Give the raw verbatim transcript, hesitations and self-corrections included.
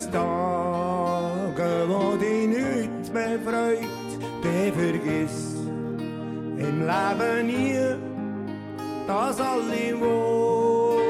Tage, wo dich nichts mehr freut, dann vergiss im Leben nie, dass alle wohl